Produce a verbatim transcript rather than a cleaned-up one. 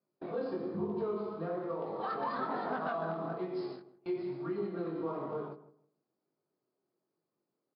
Listen, poop jokes never get old. um, it's, it's really, really funny, but